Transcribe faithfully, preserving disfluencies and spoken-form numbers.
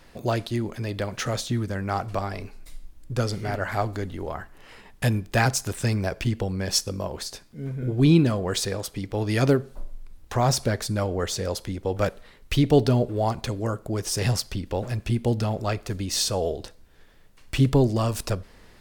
like you and they don't trust you, they're not buying. Doesn't matter how good you are. And that's the thing that people miss the most. Mm-hmm. We know we're salespeople. The other prospects know we're salespeople, but people don't want to work with salespeople, and people don't like to be sold. People love to